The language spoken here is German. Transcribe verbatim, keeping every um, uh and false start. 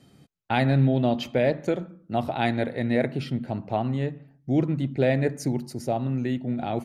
Einen Monat später, nach einer energischen Kampagne, wurden die Pläne zur Zusammenlegung aufgegeben.